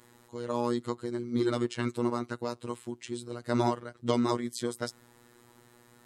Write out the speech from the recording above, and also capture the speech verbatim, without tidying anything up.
eroico che nel millenovecentonovantaquattro fu ucciso dalla camorra, Don Maurizio sta